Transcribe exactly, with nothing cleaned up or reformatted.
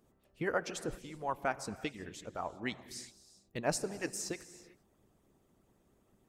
Here are just a few more facts and figures about reefs. An estimated six